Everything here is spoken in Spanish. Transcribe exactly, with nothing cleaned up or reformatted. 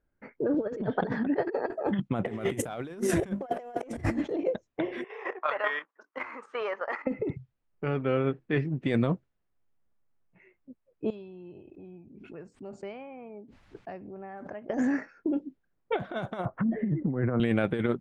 No puedo decir la palabra. ¿Matematizables? Matematizables. Pero okay. Sí, eso. No, no, entiendo. Y, y pues no sé, alguna otra cosa. Bueno, Lina, te,